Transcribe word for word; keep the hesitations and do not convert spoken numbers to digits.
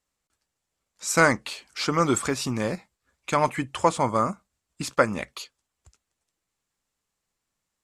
cinq chemin de Fraissinet, quarante-huit, trois cent vingt, Ispagnac